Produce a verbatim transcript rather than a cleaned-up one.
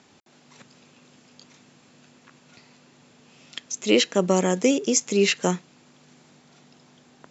стрижка бороды и стрижка